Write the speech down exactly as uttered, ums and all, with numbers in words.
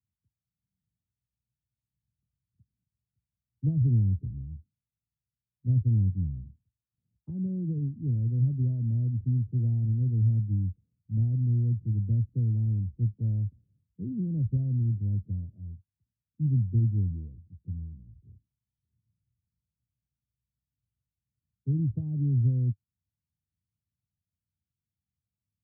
Nothing like it, man. Nothing like Madden. I know they, you know, they had the all Madden team for a while, and I know they had the Madden Award for the best O-line in football. Maybe the N F L needs like a, a even bigger award, just to name out there. eighty-five years old.